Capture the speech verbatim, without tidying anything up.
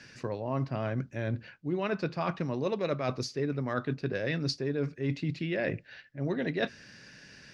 for a long time. And we wanted to talk to him a little bit about the state of the market today and the state of A T T A. And we're going to get